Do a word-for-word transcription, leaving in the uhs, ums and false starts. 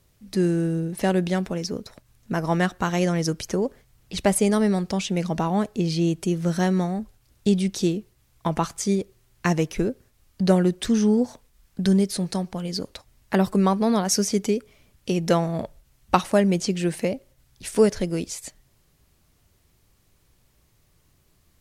de faire le bien pour les autres. Ma grand-mère, pareil, dans les hôpitaux. Et je passais énormément de temps chez mes grands-parents et j'ai été vraiment éduquée, en partie avec eux, dans le toujours donner de son temps pour les autres. Alors que maintenant, dans la société et dans parfois le métier que je fais, il faut être égoïste.